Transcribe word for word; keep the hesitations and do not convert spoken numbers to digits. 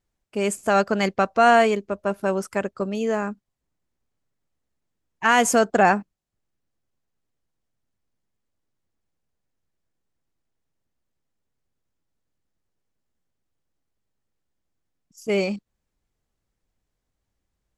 que estaba con el papá y el papá fue a buscar comida. Ah, es otra. Sí.